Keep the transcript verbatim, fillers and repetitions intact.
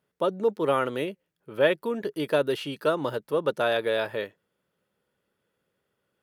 पद्म पुराण में वैकुंठ एकादशी का महत्व बताया गया है।